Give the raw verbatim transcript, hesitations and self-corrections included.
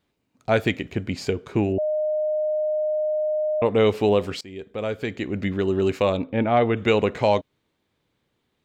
I think it could be so cool. I don't know if we'll ever see it, but I think it would be really, really fun. And I would build a cog